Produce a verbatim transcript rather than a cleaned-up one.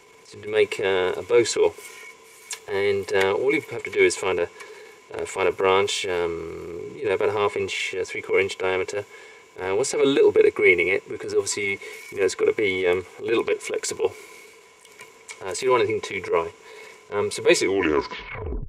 to make uh, a bow saw. And uh, all you have to do is find a uh, find a branch, um, you know, about a half inch, uh, three quarter inch diameter. Uh, let's have a little bit of greening it, because obviously, you know, it's got to be um, a little bit flexible. Uh, so you don't want anything too dry. Um, so basically, all you have